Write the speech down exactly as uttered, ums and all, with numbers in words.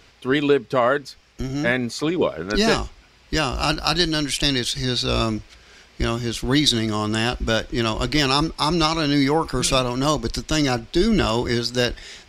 three libtards, mm-hmm. and Sliwa. And that's yeah, it. yeah. I, I didn't understand his his um, you know, his reasoning on that. But you know, again, I'm I'm not a New Yorker, so I don't know. But the thing I do know is that